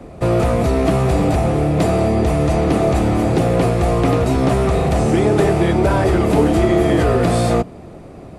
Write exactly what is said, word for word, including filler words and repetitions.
Been in denial for years.